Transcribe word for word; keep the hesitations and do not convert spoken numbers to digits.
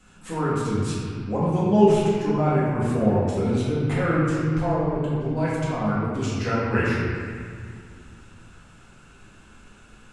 For instance, one of the most dramatic reforms that has been carried through Parliament in the lifetime of this generation